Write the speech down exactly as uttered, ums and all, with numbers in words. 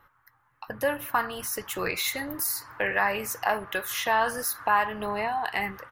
Other funny situations arise out of Shaz's paranoia and